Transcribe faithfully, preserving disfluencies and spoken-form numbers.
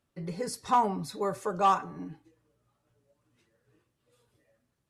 His poems were forgotten.